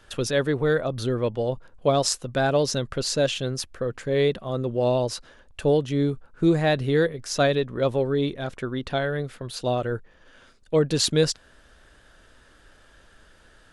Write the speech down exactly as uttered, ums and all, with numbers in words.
was everywhere observable, whilst the battles and processions portrayed on the walls told you who had here excited revelry after retiring from slaughter, or dismissed